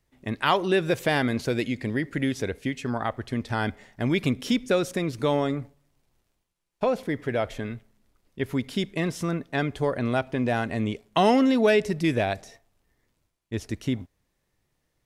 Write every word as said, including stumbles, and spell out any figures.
and outlive the famine so that you can reproduce at a future, more opportune time. And we can keep those things going post-reproduction if we keep insulin, mTOR, and leptin down. And the only way to do that is to keep